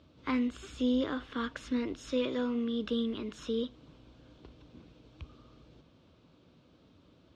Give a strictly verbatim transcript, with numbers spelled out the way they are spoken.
An si a fak sawmanh seh lomi ding an si.